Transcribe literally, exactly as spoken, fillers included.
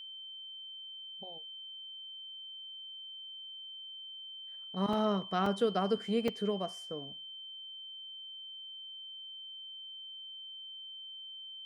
어. 아, 맞아. 나도 그 얘기 들어봤어.